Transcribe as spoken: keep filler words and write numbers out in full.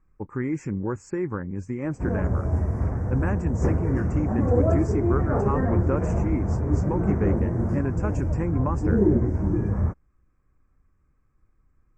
A creation worth savoring is the Amsterdammer. Imagine sinking your teeth into a juicy burger topped with Dutch cheese, smoky bacon, and a touch of tangy mustard.